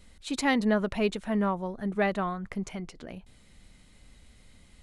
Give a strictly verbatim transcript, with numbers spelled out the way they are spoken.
She turned another page of her novel and read on contentedly.